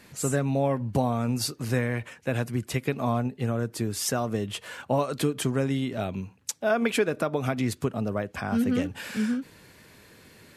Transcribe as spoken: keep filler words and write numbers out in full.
So there are more bonds there that have to be taken on in order to salvage or to, to really um, uh, make sure that Tabung Haji is put on the right path mm-hmm. again. Mm-hmm.